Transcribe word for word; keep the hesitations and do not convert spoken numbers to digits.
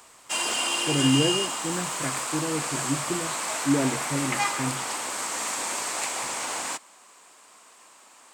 Pero luego una fractura de clavícula lo alejó de las canchas.